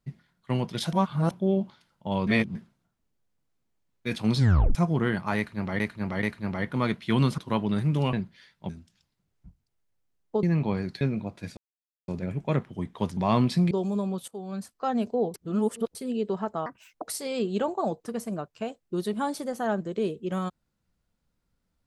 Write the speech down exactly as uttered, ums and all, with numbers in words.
그런 것들을 차단하고 어, 내, 내 정신 사고를 아예 그냥 말 그냥 말 그냥 말끔하게 비오는 사 돌아보는 행동을 어, 하는 거에 되는 것 같아서 내가 효과를 보고 있거든. 마음 챙기 너무너무 좋은 습관이고 눈으로 쏟치기도 하다. 혹시 이런 건 어떻게 생각해? 요즘 현 시대 사람들이 이런